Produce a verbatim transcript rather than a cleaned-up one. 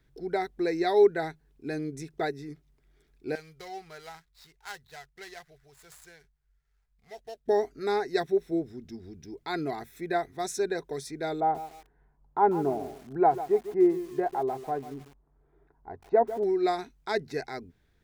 kuɖa kple yawoɖa le ŋdi kpadzi. Le ŋdɔwo me la, tsi adza kple yaƒoƒo sesẽ. Mɔkpɔkpɔ na yaƒoƒo ʋuɖuʋuɖu anɔ afi ɖa va se ɖe kɔsiɖa la anɔ blaasieke ɖe alafa dzi. Atsiaƒu la adze agbo